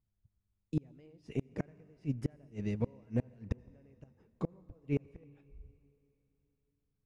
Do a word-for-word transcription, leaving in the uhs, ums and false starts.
I a més, encara que desitjara de debò anar al teu planeta, com ho podria fer?